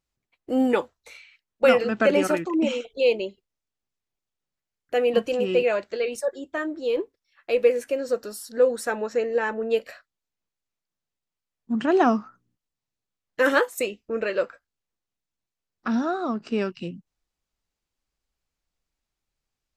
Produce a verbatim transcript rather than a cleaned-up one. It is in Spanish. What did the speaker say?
No. Bueno, No, me el perdí televisor horrible. también lo tiene, también lo tiene Ok. integrado el televisor y también hay veces que nosotros lo usamos en la muñeca. ¿Un reloj? Ajá, sí, un reloj. Ah, ok, ok.